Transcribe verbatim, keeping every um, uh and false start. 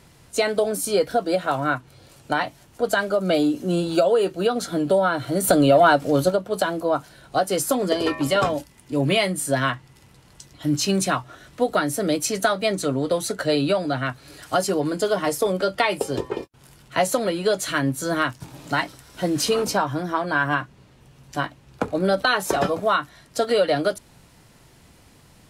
煎东西也特别好哈。来，不粘锅每你油也不用很多啊，很省油啊。我这个不粘锅啊，而且送人也比较有面子哈、啊，很轻巧。不管是煤气灶、电子炉都是可以用的哈。而且我们这个还送一个盖子，还送了一个铲子哈。来，很轻巧，很好拿哈。来，我们的大小的话，这个有两个。